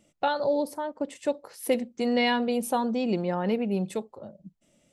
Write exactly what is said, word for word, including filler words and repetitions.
Ben Oğuzhan Koç'u çok sevip dinleyen bir insan değilim ya. Ne bileyim çok